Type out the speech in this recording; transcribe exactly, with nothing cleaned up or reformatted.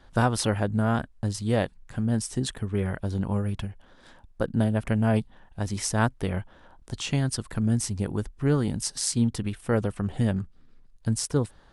Vavasor had not as yet commenced his career as an orator, but night after night, as he sat there, the chance of commencing it with brilliance seemed to be further from him, and still